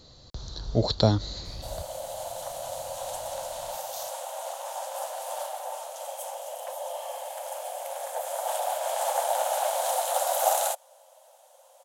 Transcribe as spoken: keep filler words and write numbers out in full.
ухта